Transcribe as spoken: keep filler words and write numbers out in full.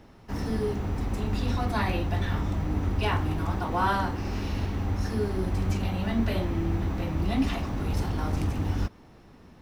คือจริงๆพี่เข้าใจปัญหาของทุกอย่างเลยเนาะแต่ว่าคือจริงๆอันนี้มันเป็นมันเป็นเงื่อนไขของบริษัทเราจริงๆนะคะ